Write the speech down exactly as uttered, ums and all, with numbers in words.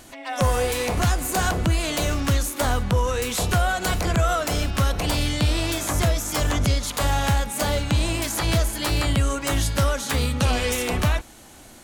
Ой, подзабыли мы с тобой, что на крови поклялись. Все, сердечко, отзовись, если любишь, то женись.